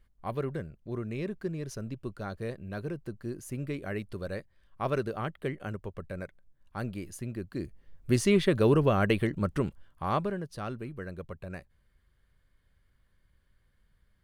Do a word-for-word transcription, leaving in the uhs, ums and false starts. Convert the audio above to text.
அவருடன் ஒரு நேருக்கு நேர் சந்திப்புக்காக நகரத்துக்கு சிங்கை அழைத்து வர அவரது ஆட்கள் அனுப்பப்பட்டனர், அங்கே சிங்குக்கு விசேஷ கௌரவ ஆடைகள் மற்றும் ஆபரணச் சால்வை வழங்கப்பட்டன.